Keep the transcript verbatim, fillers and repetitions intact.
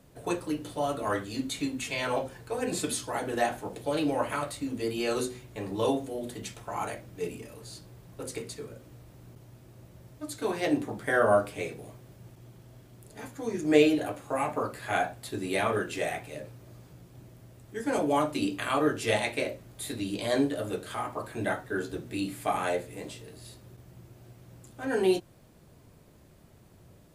quickly plug our YouTube channel. Go ahead and subscribe to that for plenty more how-to videos and low-voltage product videos. Let's get to it. Let's go ahead and prepare our cable. After we've made a proper cut to the outer jacket, you're going to want the outer jacket to the end of the copper conductors to be five inches. Underneath